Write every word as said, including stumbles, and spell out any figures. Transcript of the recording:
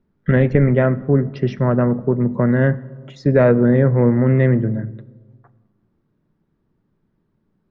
اونایی که میگن پول چشم آدمو کور میکنه چیزی درباره هورمون نمیدونن.